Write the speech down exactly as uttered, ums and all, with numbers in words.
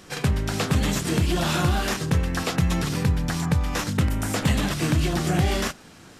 When I steal your heart and I feel your breath.